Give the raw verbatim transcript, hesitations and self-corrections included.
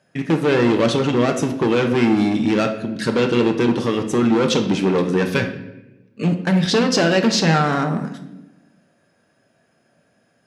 היא כזה, היא רואה שמשהו נורא עצוב קורה, והיא רק מתחברת אליו יותר מתוך הרצון להיות שם בשבילו, וזה יפה. אני חושבת שהרגע שה...